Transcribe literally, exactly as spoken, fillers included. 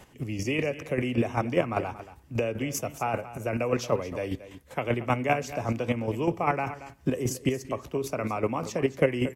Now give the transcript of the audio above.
ویزې رد کړي. له همدې امله د دوی سفر ځنډول شوی دی. ښاغلي بنګش د همدغې موضوع په اړه له اس بي اس پښتو سره معلومات شریک کړي.